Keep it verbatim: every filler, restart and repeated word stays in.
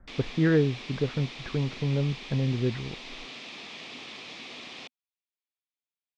But here is the difference between kingdoms and individuals.